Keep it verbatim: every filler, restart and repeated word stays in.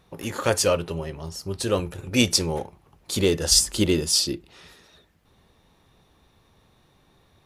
行く価値はあると思います。もちろんビーチも綺麗だし、綺麗ですし。